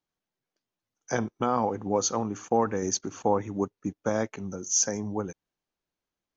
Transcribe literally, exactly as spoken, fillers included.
And now it was only four days before he would be back in the same village.